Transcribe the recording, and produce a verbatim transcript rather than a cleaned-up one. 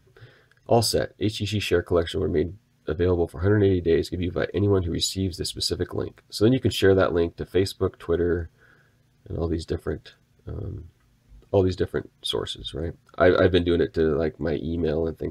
All set. H T G Share Collection will remain available for one hundred eighty days, give you by anyone who receives this specific link. So then you can share that link to Facebook, Twitter, and all these different um, all these different sources, right? I, I've been doing it to like my email and things